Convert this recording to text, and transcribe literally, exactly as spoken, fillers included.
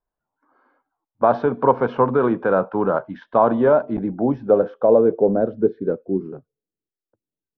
Va ser professor de literatura, història i dibuix de l'Escola de Comerç de Siracusa.